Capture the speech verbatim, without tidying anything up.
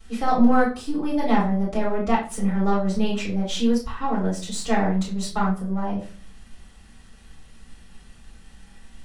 She felt more acutely than ever that there were depths in her lover's nature that she was powerless to stir into responsive life.